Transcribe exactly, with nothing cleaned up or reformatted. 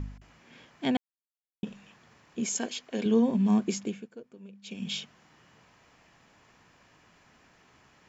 and is such a low amount, it's difficult to make change.